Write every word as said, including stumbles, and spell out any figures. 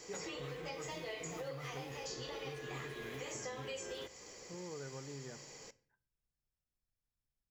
Uh, de Bolivia.